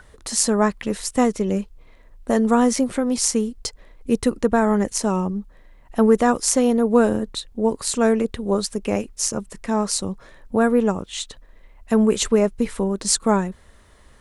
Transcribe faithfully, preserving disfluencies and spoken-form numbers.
to Sir Ratcliffe steadily. Then, rising from his seat, he took the baronet's arm, and without saying a word walked slowly towards the gates of the castle where he lodged, and which we have before described.